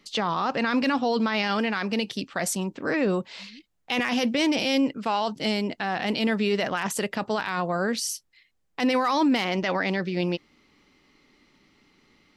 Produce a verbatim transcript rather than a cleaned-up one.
job and I'm going to hold my own and I'm going to keep pressing through. Mm-hmm. And I had been involved in uh, an interview that lasted a couple of hours, and they were all men that were interviewing me.